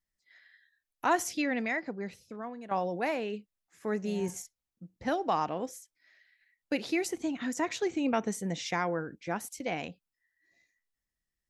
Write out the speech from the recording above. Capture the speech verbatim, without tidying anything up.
Us here in America, we're throwing it all away for these yeah. pill bottles. But here's the thing. I was actually thinking about this in the shower just today.